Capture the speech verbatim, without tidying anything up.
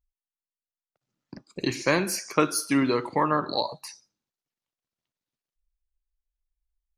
A fence cuts through the corner lot.